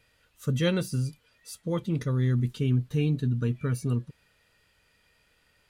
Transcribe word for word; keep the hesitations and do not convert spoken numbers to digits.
For Genes's sporting career became tainted by personal problems.